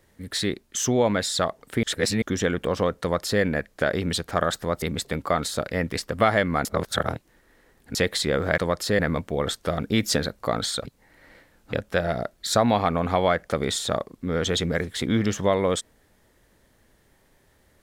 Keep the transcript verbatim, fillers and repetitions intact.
Miksi Suomessa Finskresin kyselyt osoittavat sen, että ihmiset harrastavat ihmisten kanssa entistä vähemmän seksiä yhä ovat sen enemmän puolestaan itsensä kanssa. Ja tämä samahan on havaittavissa myös esimerkiksi Yhdysvalloissa.